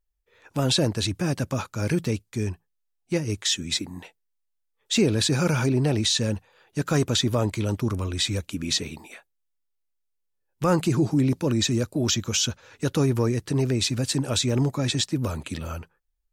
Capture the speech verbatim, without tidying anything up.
vaan sääntäsi päätä pahkaa ryteikköön ja eksyi sinne. Siellä se harhaili nälissään ja kaipasi vankilan turvallisia kiviseiniä. Vanki huhuili poliiseja kuusikossa ja toivoi, että ne veisivät sen asianmukaisesti vankilaan.